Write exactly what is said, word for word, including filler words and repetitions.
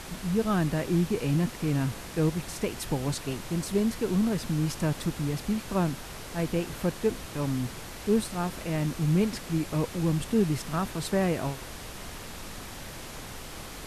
Iran, der ikke anerkender dobbelt statsborgerskab. Den svenske udenrigsminister Tobias Billström har i dag fordømt dommen. Dødsstraf er en umenneskelig og uomstødelig straf for Sverige og